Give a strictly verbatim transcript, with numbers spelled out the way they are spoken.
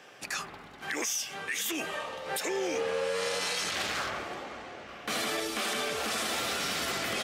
いかよし行くぞ超